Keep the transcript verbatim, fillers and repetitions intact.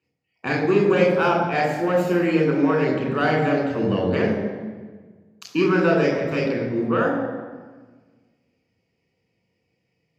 and we wake up at four thirty in the morning to drive them to Logan, even though they could take an Uber,